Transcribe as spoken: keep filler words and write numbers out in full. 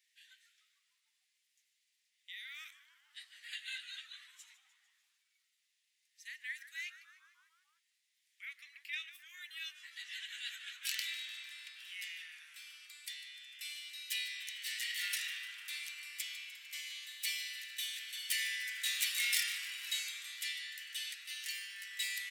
Yeah. Is that an earthquake? Welcome to California.